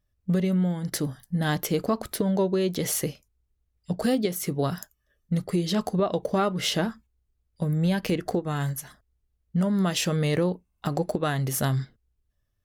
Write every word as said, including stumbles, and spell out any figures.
Buri muntu naateekwa kutunga obwegyese. Okwegyesibwa nikwija kuba okwa busha omu myaka erikubanza n'omu mashomero ag'okubandizamu.